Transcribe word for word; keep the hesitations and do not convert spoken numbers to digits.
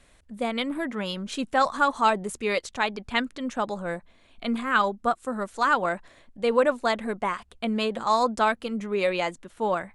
Then in her dream, she felt how hard the spirits tried to tempt and trouble her, and how, but for her flower, they would have led her back and made all dark and dreary as before.